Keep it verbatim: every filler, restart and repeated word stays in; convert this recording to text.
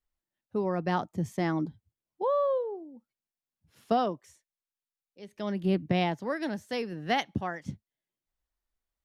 who are about to sound, woo, folks, it's going to get bad. So we're going to save that part